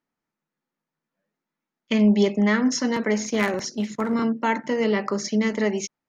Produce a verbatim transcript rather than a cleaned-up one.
En Vietnam son apreciados y forman parte de la cocina tradicional.